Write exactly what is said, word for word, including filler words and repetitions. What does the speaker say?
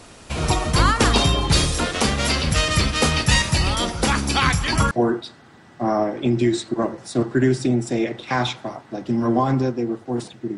Support uh, induced growth. So producing, say, a cash crop. Like in Rwanda, they were forced to produce